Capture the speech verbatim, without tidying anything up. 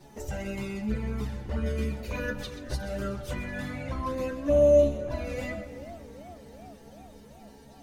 They knew we kept still to your name.